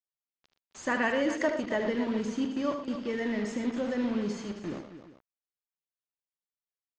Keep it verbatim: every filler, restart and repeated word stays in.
Sarare es capital del municipio y queda en el centro del municipio.